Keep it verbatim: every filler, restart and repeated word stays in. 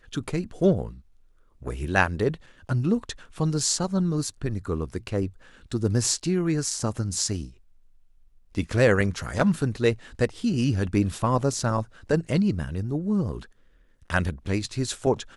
to Cape Horn, where he landed and looked from the southernmost pinnacle of the cape to the mysterious southern sea, declaring triumphantly that he had been farther south than any man in the world, and had placed his foot